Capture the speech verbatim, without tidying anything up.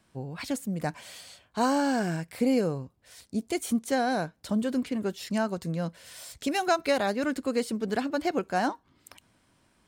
오, 하셨습니다. 아, 그래요. 이때 진짜 전조등 켜는 거 중요하거든요. 김현과 함께 라디오를 듣고 계신 분들은 한번 해볼까요?